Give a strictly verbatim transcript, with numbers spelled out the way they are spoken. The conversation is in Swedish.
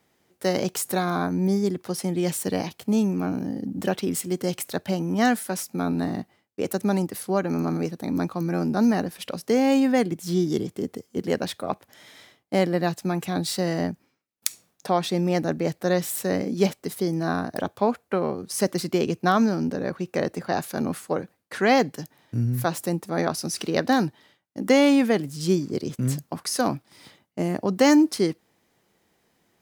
extra mil på sin reseräkning. Man drar till sig lite extra pengar fast man vet att man inte får det, men man vet att man kommer undan med det förstås. Det är ju väldigt girigt i ett ledarskap. Eller att man kanske tar sin medarbetares jättefina rapport och sätter sitt eget namn under det och skickar det till chefen och får cred mm. fast det inte var jag som skrev den. Det är ju väldigt girigt mm. också. Och den typ